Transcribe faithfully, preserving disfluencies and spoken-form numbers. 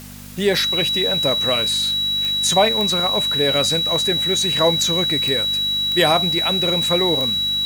Hier spricht die Enterprise. Zwei unserer Aufklärer sind aus dem Flüssigraum zurückgekehrt. Wir haben die anderen verloren.